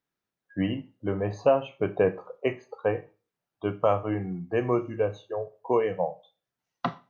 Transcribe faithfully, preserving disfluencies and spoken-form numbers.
Puis, le message peut être extrait de par une démodulation cohérente.